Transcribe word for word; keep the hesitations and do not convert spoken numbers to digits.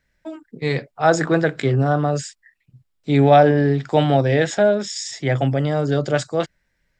Eh, haz de cuenta que nada más igual como de esas y acompañados de otras cosas.